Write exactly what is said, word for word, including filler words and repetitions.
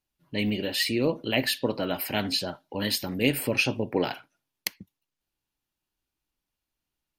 La immigració l'ha exportada a França, on és també força popular.